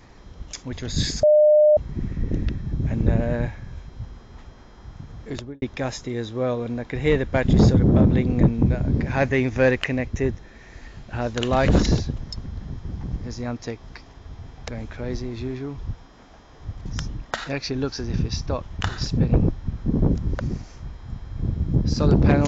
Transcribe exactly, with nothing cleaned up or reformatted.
which was and uh, it was really gusty as well, and I could hear the battery sort of bubbling, and uh, had the inverter connected, had the lights. There's the Amtech going crazy as usual. It actually looks as if it's stopped, it's spinning. Solar panel